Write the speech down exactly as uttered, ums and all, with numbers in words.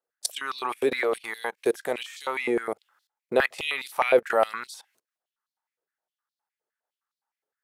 through a little video here that's going to show you nineteen eighty-five drums.